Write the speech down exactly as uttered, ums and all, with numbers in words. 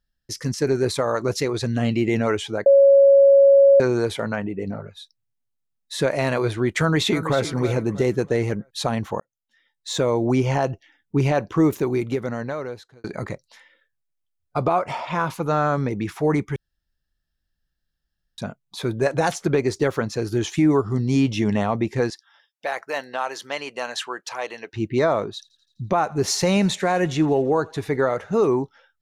is consider this our, let's say it was a ninety day notice for that. Consider this our ninety day notice. So, and it was return receipt return request receipt and we had the date that they had signed for it. So we had, we had proof that we had given our notice. Cause, okay. About half of them, maybe forty percent. So that, that's the biggest difference, as there's fewer who need you now, because back then, not as many dentists were tied into P P Os. But the same strategy will work to figure out who.